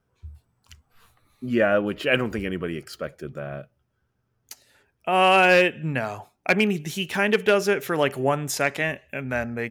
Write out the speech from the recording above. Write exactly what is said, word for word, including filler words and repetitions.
Yeah, which I don't think anybody expected that. Uh, no. I mean, he, he kind of does it for like one second, and then they